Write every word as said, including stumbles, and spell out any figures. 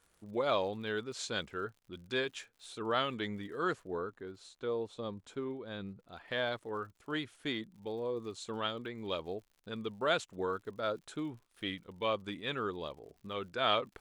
Well near the center, the ditch surrounding the earthwork is still some two and a half or three feet below the surrounding level, and the breastwork about two feet above the inner level. No doubt